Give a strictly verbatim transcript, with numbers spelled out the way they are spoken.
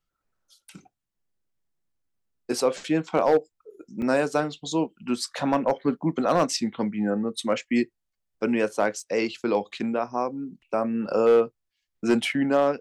ist auf jeden Fall auch, naja, sagen wir es mal so, das kann man auch mit gut mit anderen Zielen kombinieren. Ne? Zum Beispiel, wenn du jetzt sagst, ey, ich will auch Kinder haben, dann äh, sind Hühner